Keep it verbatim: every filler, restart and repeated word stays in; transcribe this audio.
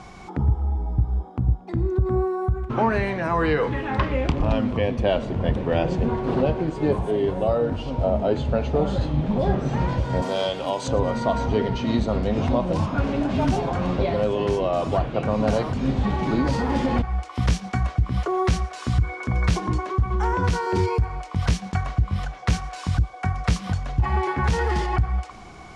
Morning, how are you? Good, how are you? I'm fantastic, thank you for asking. Can I please get a large uh, iced French roast? Of course. And then also a sausage, egg, and cheese on an English muffin? On an English muffin? And yeah. Then a little uh, black pepper on that egg, please.